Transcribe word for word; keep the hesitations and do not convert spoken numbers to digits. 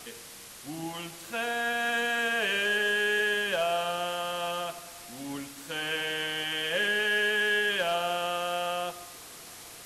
Ultrea, Ultrea.